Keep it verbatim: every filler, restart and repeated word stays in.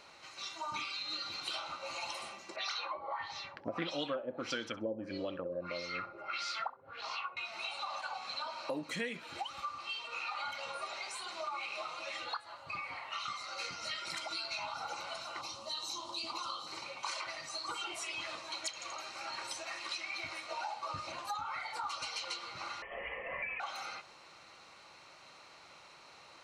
I've seen all the episodes of Willy's in Wonderland, by the way. Okay.